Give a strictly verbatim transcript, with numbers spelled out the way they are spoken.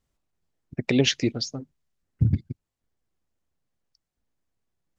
ما تتكلمش كتير اصلا.